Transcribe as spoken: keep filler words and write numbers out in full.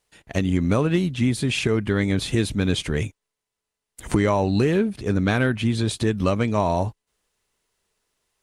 and humility Jesus showed during his, his ministry. If we all lived in the manner Jesus did, loving all,